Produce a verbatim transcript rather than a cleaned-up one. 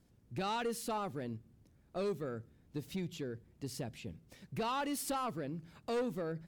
God is sovereign over the future deception. God is sovereign over